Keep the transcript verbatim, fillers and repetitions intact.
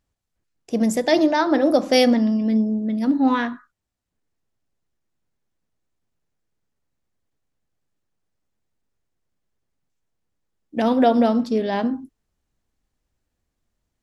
thì mình sẽ tới những đó, mình uống cà phê, mình mình mình ngắm hoa. Đúng đúng đúng, chiều lắm.